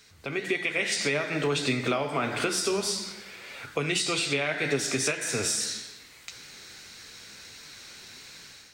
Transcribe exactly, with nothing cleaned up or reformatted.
damit wir gerecht werden durch den Glauben an Christus und nicht durch Werke des Gesetzes.